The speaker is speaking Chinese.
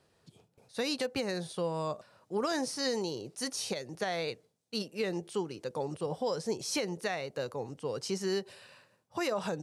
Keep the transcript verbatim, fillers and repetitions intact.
所以就变成说，无论是你之前在立院助理的工作，或者是你现在的工作，其实会有很